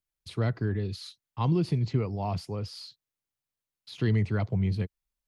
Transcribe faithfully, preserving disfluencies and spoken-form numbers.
this record is I'm listening to it lossless, streaming through Apple Music.